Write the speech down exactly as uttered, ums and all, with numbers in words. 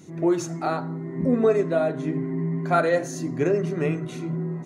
pois a humanidade carece grandemente